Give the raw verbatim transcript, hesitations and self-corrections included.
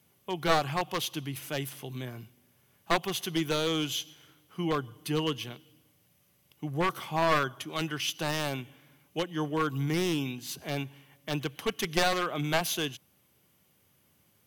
Oh God, help us to be faithful men. Help us to be those who are diligent, who work hard to understand what your word means and, and to put together a message